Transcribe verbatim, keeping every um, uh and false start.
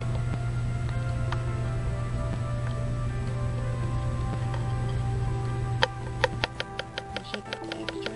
Shut the extra.